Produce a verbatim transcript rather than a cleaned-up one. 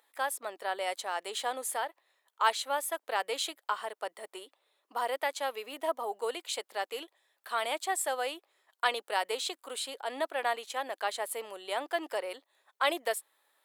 विकास मंत्रालयाच्या आदेशानुसार आश्वासक प्रादेशिक आहार पद्धती भारताच्या विविध भौगोलिक क्षेत्रातील खाण्याच्या सवयी आणि प्रादेशिक कृषी अन्न प्रणालीच्या नकाशाचे मूल्यांकन करेल आणि दस